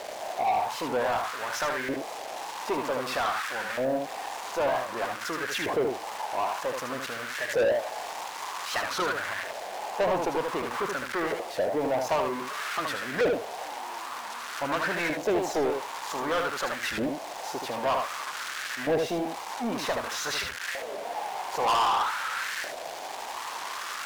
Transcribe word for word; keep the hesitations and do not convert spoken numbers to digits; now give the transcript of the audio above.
啊，顺便啊，我稍微见证一下我们这两周的聚会，啊，在主面前在这享受的。但是这个顶副准备小弟呢稍微放小一任，我们肯定这一次主要的总题是讲到摩西意象的实行，是吧？